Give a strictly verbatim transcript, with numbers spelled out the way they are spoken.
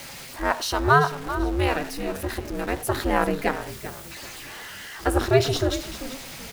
האשמה מומרת, והיא הופכת מרצח להריגה. אז אחרי ששלושת